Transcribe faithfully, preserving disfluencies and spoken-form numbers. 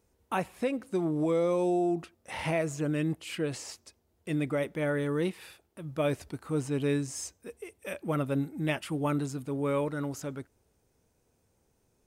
I think the world has an interest in the Great Barrier Reef, both because it is one of the natural wonders of the world and also because